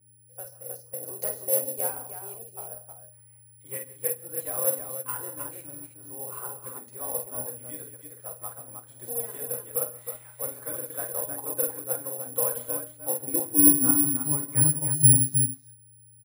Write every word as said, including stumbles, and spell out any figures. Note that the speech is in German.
vertreten. Und deswegen, ja, auf jeden Fall. Jetzt setzen sich ja aber nicht alle Menschen so hart mit dem Thema auseinander, wie wir das jetzt gerade machen, diskutieren darüber. Und es könnte vielleicht auch ein Grund dafür sein, warum in Deutschland auf Neopolog nach wie vor ganz oft mit